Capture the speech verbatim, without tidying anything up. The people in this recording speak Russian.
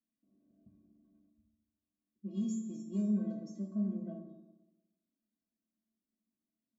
Вести сделаны на высоком уровне.